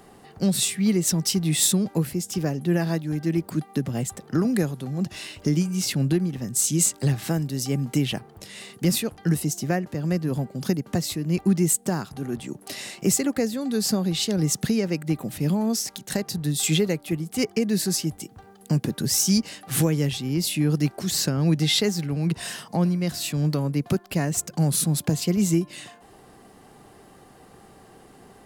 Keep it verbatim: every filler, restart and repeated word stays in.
On suit les sentiers du son au Festival de la radio et de l'écoute de Brest Longueur d'onde, l'édition deux mille vingt-six, la vingt-deuxième déjà. Bien sûr, le festival permet de rencontrer des passionnés ou des stars de l'audio. Et c'est l'occasion de s'enrichir l'esprit avec des conférences qui traitent de sujets d'actualité et de société. On peut aussi voyager sur des coussins ou des chaises longues, en immersion dans des podcasts en son spatialisé,